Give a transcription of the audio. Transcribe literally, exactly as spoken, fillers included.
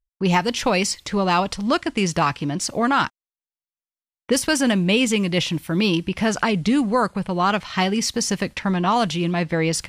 We have the choice to allow it to look at these documents or not. This was an amazing addition for me because I do work with a lot of highly specific terminology in my various